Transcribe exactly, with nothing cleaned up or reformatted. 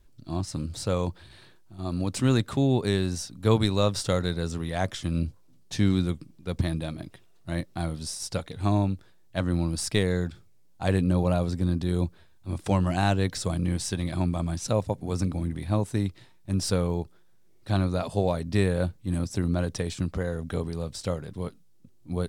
Awesome. So um, what's really cool is Go Be Love started as a reaction to the, the pandemic, right? I was stuck at home. Everyone was scared. I didn't know what I was going to do. I'm a former addict, so I knew sitting at home by myself wasn't going to be healthy. And so kind of that whole idea, you know, through meditation and prayer of Go Be Love started. What what